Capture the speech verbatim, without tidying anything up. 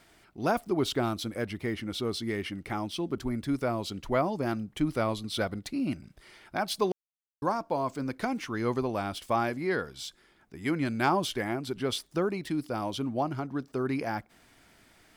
left the Wisconsin Education Association Council between two thousand twelve and two thousand seventeen. That's the drop-off in the country over the last five years. The union now stands at just thirty-two thousand one hundred thirty active.